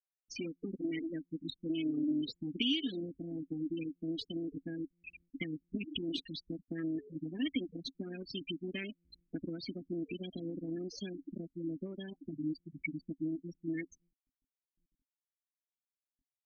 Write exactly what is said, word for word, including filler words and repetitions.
si ocorre allò que posterior al mes d'abril, a l'entrada del dia hi consta un total de vuit punts que es porten a debat, entre els quals hi figuren l'aprovació definitiva de l'ordenança reguladora de les institucions de comunitats